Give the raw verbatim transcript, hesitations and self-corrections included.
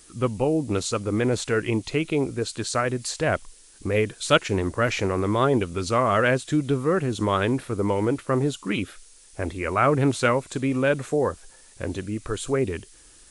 The boldness of the minister in taking this decided step made such an impression on the mind of the Tsar as to divert his mind for the moment from his grief, and he allowed himself to be led forth and to be persuaded.